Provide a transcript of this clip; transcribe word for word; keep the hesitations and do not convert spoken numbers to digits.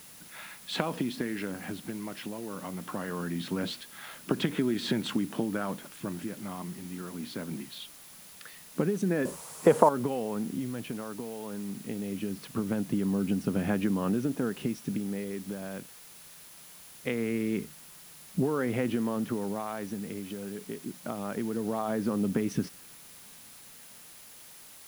Southeast Asia has been much lower on the priorities list, particularly since we pulled out from Vietnam in the early seventies. But isn't it, if our goal, and you mentioned our goal in, in Asia is to prevent the emergence of a hegemon, isn't there a case to be made that a, were a hegemon to arise in Asia, it, uh, it would arise on the basis